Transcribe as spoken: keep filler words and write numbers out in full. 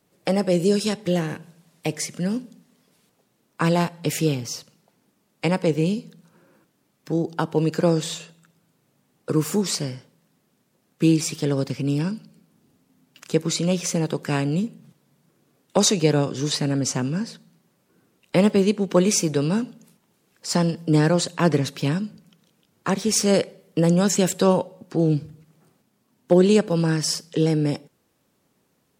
Ένα παιδί όχι απλά έξυπνο, αλλά ευφυές. Ένα παιδί που από μικρός ρουφούσε ποίηση και λογοτεχνία και που συνέχισε να το κάνει όσο καιρό ζούσε ανάμεσά μας. Ένα παιδί που πολύ σύντομα, σαν νεαρός άντρας πια, άρχισε να νιώθει αυτό που πολλοί από μας λέμε